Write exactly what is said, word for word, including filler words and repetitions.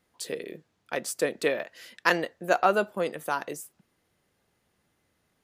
to. I just don't do it. And the other point of that is